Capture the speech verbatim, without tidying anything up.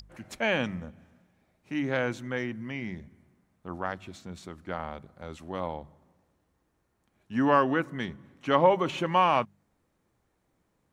ten, he has made me the righteousness of God as well. You are with me. Jehovah Shammah.